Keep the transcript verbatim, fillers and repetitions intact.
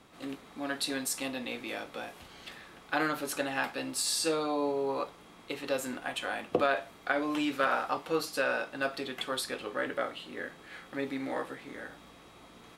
and one or two in Scandinavia, but I don't know if it's gonna happen, so if it doesn't, I tried. But I will leave, uh, I'll post uh, an updated tour schedule right about here, or maybe more over here.